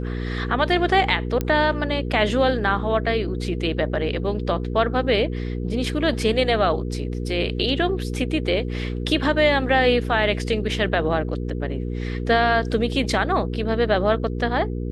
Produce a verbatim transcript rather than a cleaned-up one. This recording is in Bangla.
আমাদের বোধহয় এতটা মানে ক্যাজুয়াল না হওয়াটাই উচিত এই ব্যাপারে, এবং তৎপরভাবে জিনিসগুলো জেনে নেওয়া উচিত যে এইরকম স্থিতিতে কিভাবে আমরা এই ফায়ার এক্সটিংগুইশার ব্যবহার করতে পারি। তা তুমি কি জানো কিভাবে ব্যবহার করতে হয়?